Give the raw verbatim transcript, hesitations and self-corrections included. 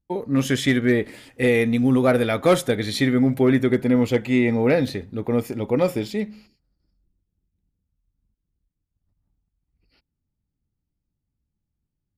No se sirve eh, en ningún lugar de la costa, que se sirve en un pueblito que tenemos aquí en Ourense. ¿Lo conoce, lo conoces, sí?